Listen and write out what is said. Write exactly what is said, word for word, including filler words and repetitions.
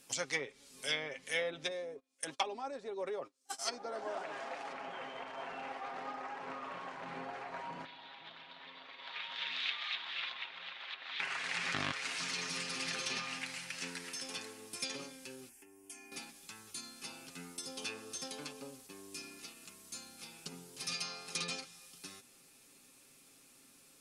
O sea que eh, el de el Palomares y el Gorrión. Ahí tenemos.